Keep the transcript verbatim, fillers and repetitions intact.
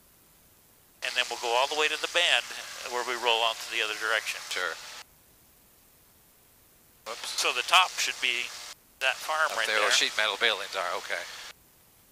And then we'll go all the way to the bend where we roll out to the other direction. Sure. Whoops. So the top should be that farm up right there. There where sheet metal buildings are, okay.